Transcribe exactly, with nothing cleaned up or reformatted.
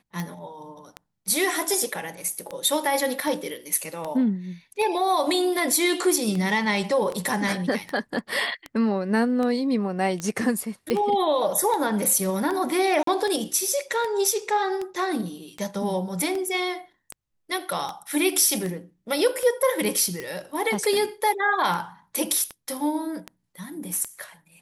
あの、じゅうはちじからですってこう、招待状に書いてるんですけど、うん。でもみんなじゅうくじにならないと行かないみたいな。もう何の意味もない時間設定。そう、そうなんですよ。なので、本当にいちじかん、にじかん単位だうん。と、もう全然、なんか、フレキシブル。まあ、よく言ったらフレキシブル。悪く確かに。言ったら、適当、なんですかね。